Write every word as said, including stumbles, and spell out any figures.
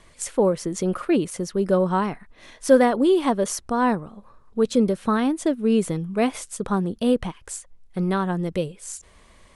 These forces increase as we go higher, so that we have a spiral which in defiance of reason rests upon the apex and not on the base.